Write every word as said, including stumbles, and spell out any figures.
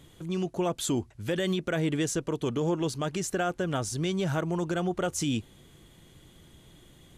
dopravnímu kolapsu. Vedení Prahy dva se proto dohodlo s magistrátem na změně harmonogramu prací.